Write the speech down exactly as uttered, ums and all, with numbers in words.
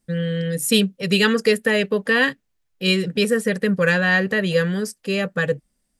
Mm, sí, eh, digamos que esta época eh, empieza a ser temporada alta, digamos que a partir